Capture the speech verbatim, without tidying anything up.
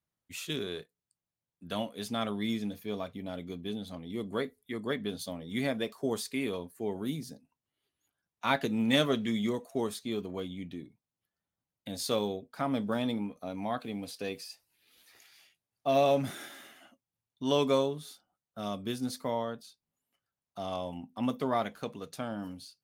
You should. Don't, it's not a reason to feel like you're not a good business owner. You're a great, you're a great business owner. You have that core skill for a reason. I could never do your core skill the way you do. And so common branding and uh, marketing mistakes, um, logos, uh, business cards. Um, I'm gonna throw out a couple of terms